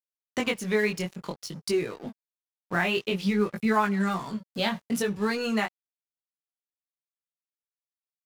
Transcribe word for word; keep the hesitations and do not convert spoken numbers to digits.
think it's very difficult to do, right? If you if you're on your own. Yeah. And so bringing that